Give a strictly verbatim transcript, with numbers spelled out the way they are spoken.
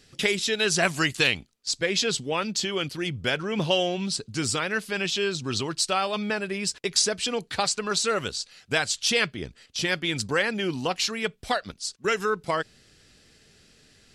Location is everything. Spacious one, two, and three bedroom homes, designer finishes, resort-style amenities, exceptional customer service. That's Champion. Champion's brand new luxury apartments. River Park.